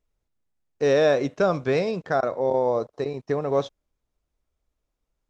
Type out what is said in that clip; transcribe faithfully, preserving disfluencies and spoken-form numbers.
É, e também, cara, ó, tem, tem um negócio